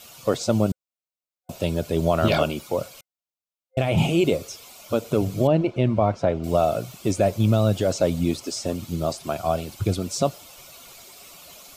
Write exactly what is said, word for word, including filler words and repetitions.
or someone thing that they want our yeah. money for. And I hate it. But the one inbox I love is that email address I use to send emails to my audience, because when some